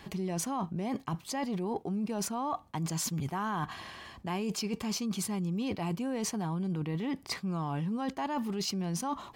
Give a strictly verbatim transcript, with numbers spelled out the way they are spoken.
들려서 맨 앞자리로 옮겨서 앉았습니다. 나이 지긋하신 기사님이 라디오에서 나오는 노래를 흥얼흥얼 따라 부르시면서